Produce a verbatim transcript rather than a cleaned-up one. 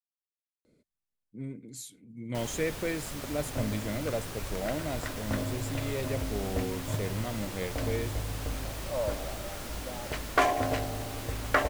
Mm, s- No sé pues las condiciones de las personas, o no sé si ella por ser una mujer pues